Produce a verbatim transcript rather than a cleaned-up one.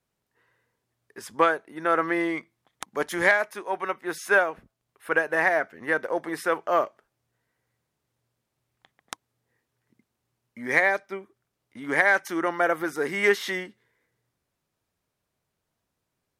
It's, but, you know what I mean? But you have to open up yourself for that to happen. You have to open yourself up. You have to. You have to. It don't matter if it's a he or she.